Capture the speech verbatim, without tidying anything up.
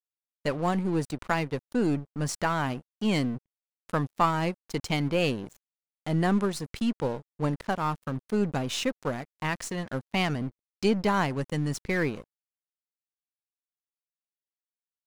that one who is deprived of food must die in from five to ten days, and numbers of people, when cut off from food by shipwreck, accident, or famine, did die within this period.